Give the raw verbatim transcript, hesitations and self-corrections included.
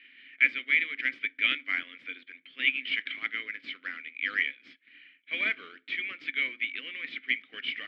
as a way to address the gun violence that has been plaguing Chicago and its surrounding areas. However, two months ago, the Illinois Supreme Court struck